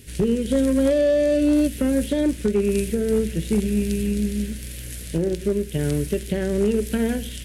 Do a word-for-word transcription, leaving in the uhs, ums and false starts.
He's away for some pretty girl to see, and from town to town he'll pass.